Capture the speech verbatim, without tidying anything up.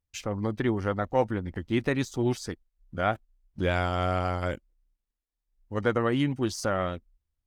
что внутри уже накоплены какие-то ресурсы, да, для вот этого импульса